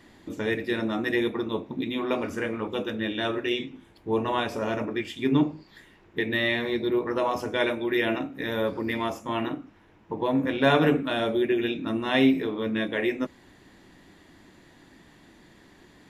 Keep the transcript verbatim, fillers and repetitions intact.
സഹകരിച്ചതിന് നന്ദി രേഖപ്പെടുന്നു. ഒപ്പം ഇനിയുള്ള മത്സരങ്ങളിലൊക്കെ തന്നെ എല്ലാവരുടെയും പൂർണ്ണമായ സഹകരണം പ്രതീക്ഷിക്കുന്നു. പിന്നെ ഇതൊരു വ്രതമാസക്കാലം കൂടിയാണ്, പുണ്യമാസമാണ്. ഒപ്പം എല്ലാവരും വീടുകളിൽ നന്നായി പിന്നെ കഴിയുന്ന